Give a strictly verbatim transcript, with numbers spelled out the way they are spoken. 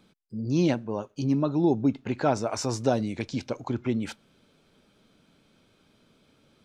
не было и не могло быть приказа о создании каких-то укреплений в